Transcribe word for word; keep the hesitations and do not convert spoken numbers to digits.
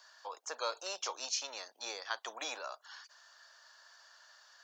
这个一九一七年也它独立了。